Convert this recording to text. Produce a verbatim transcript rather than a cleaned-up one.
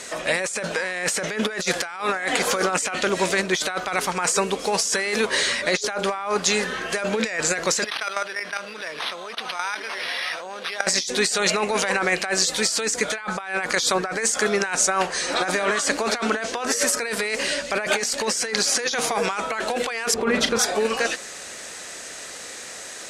É, recebe, é, recebendo o edital, né, que foi lançado pelo Governo do Estado para a formação do Conselho Estadual de, de Mulheres, né, Conselho Estadual de Direito das Mulheres. São oito vagas, onde as instituições não governamentais, instituições que trabalham na questão da discriminação, da violência contra a mulher, podem se inscrever para que esse conselho seja formado para acompanhar as políticas públicas